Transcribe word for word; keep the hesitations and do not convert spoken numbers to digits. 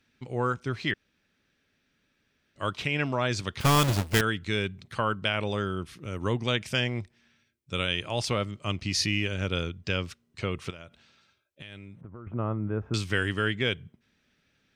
or they're here. Arcanum Rise of Akan is a very good card battler uh, roguelike thing that I also have on P C. I had a dev code for that. And the version on this is very, very good.